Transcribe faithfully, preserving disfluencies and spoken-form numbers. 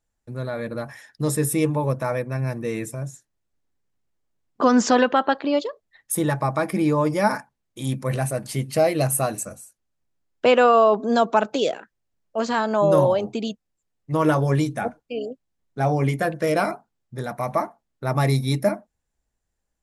No, la verdad. No sé si en Bogotá vendan de esas. ¿Con solo papa criolla? Sí, la papa criolla y pues la salchicha y las salsas. Pero no partida. O sea, no en No, tiritas. no, la bolita. Ok. La bolita entera de la papa, la amarillita.